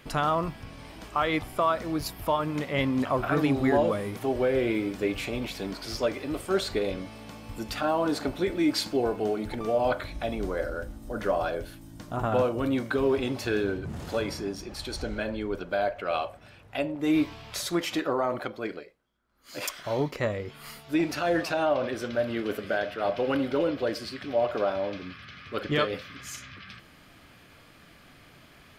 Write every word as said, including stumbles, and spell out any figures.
town. I thought it was fun in a really I weird love way. The way they changed things, because like in the first game, the town is completely explorable. You can walk anywhere or drive, uh-huh. but when you go into places, it's just a menu with a backdrop, and they switched it around completely. Okay. The entire town is a menu with a backdrop, but when you go in places, you can walk around and look at yep. things.